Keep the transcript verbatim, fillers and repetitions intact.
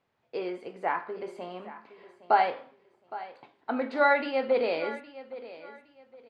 is exactly the same, but a majority of it is.